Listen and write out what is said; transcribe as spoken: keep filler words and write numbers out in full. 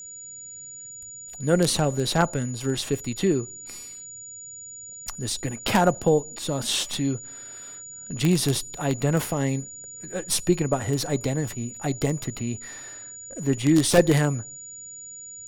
Notice how this happens, verse fifty-two. This is going to catapult us to Jesus identifying, uh, speaking about his identity. Identity. The Jews said to him,